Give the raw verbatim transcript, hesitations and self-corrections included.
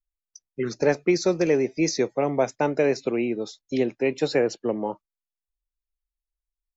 Los tres pisos del edificio fueron bastante destruidos y el techo se desplomó.